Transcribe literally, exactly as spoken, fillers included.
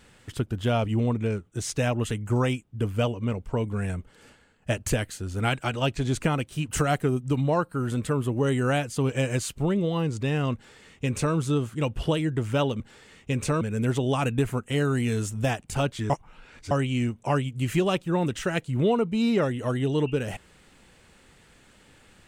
took the job, you wanted to establish a great developmental program at Texas. And I'd, I'd like to just kind of keep track of the markers in terms of where you're at. So as spring winds down, in terms of, you know, player development, in terms, and there's a lot of different areas that touches. Are you, are you, do you feel like you're on the track you want to be? Or are you, are you a little bit ahead?